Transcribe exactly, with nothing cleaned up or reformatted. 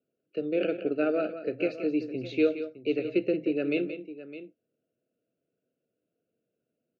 També recordava que aquesta distinció era feta antigament